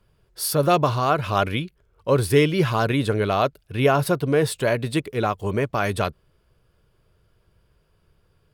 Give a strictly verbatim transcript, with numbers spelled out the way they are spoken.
سدا بہار حارّی اور ذیلی حارّی جنگلات ریاست میں اسٹریٹجک علاقوں میں پائے جات۔